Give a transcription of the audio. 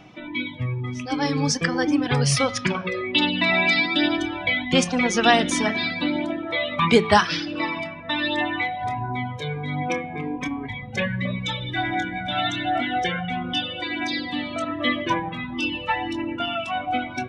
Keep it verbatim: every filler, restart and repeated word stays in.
Слова и музыка Владимира Высоцкого. Песня называется «Беда».